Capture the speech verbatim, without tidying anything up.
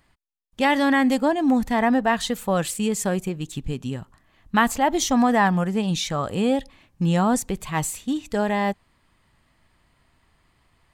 گردانندگان محترم بخش فارسی سایت ویکی‌پدیا، مطلب شما در مورد این شاعر نیاز به تصحیح دارد